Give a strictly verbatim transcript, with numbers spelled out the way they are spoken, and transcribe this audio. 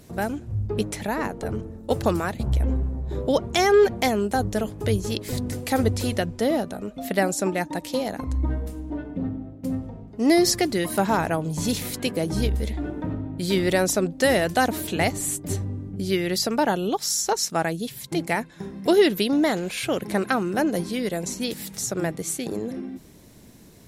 i träden och på marken. Och en enda droppe gift kan betyda döden för den som blir attackerad. Nu ska du få höra om giftiga djur. Djuren som dödar flest, djur som bara låtsas vara giftiga och hur vi människor kan använda djurens gift som medicin.